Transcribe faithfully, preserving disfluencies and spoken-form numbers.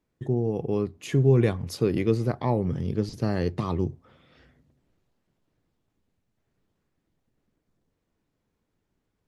过我去过两次，一个是在澳门，一个是在大陆。